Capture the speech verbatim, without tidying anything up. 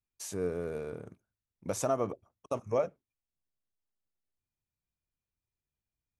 بس بس انا ببقى معظم الوقت.